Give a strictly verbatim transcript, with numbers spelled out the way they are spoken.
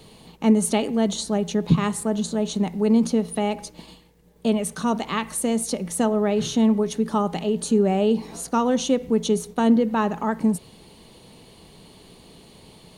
And the state legislature passed legislation that went into effect, and it's called the Access to Acceleration, which we call the A two A scholarship, which is funded by the Arkansas